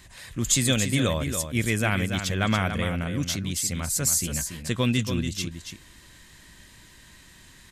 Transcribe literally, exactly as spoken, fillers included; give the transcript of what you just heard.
L'uccisione di Loris, il riesame dice la madre è una lucidissima assassina, secondo i giudici